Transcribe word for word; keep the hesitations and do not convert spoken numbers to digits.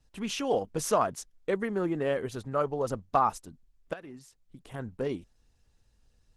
To be sure, besides, every millionaire is as noble as a bastard. That is, he can be.